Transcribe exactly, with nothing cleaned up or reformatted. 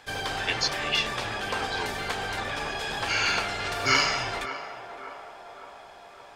Station.